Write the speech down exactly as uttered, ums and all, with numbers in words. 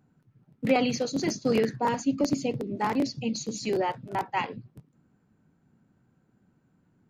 Realizó sus estudios básicos y secundarios en su ciudad natal.